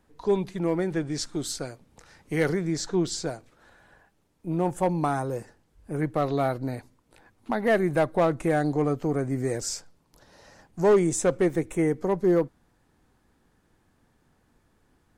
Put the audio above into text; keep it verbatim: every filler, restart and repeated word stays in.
continuamente discussa e ridiscussa, non fa male riparlarne, magari da qualche angolatura diversa. Voi sapete che proprio